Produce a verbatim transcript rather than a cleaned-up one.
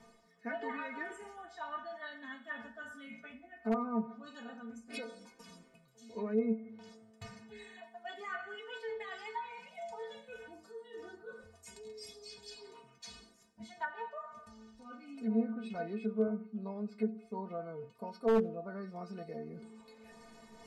है तू भी है क्या? शावर कर रहा है, नहा के आता था, स्लेट पेंट में हां वही कर रहा था इस पे। वही मुझे आपको इमोशन डाले ना, इमोशन की भूख में भूख इमोशन डाले आपको। ये कुछ लाइए Shilpa, non skip floor runner Costco में मिलता था गाइस, वहां से लेके आई है।